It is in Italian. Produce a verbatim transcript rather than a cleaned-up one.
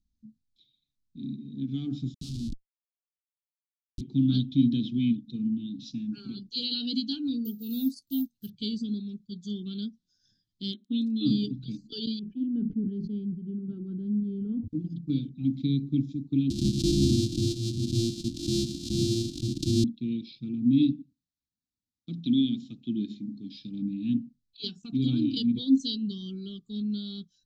Ralph con Tilda Swinton sempre. Uh, dire la verità non lo conosco perché io sono molto giovane e quindi ah, okay. ho visto i film più recenti di Luca Guadagnino. Comunque anche quel quella Chalamet, a parte lui ha fatto due film con Chalamet, eh. Sì, ha fatto io anche Bones and All con